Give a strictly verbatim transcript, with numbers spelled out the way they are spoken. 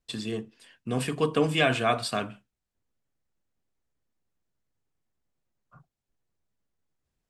dizer, não ficou tão viajado, sabe?